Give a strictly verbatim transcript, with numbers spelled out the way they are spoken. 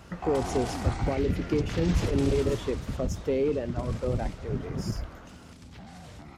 Courses for qualifications in leadership, first aid and outdoor activities.